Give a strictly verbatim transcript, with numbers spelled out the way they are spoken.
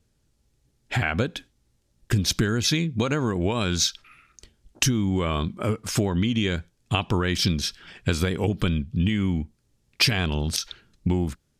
habit, conspiracy, whatever it was, to um, uh, for media operations as they opened new channels, moved